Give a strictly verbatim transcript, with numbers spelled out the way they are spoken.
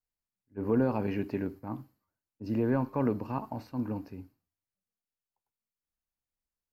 Le voleur avait jeté le pain, mais il avait encore le bras ensanglanté.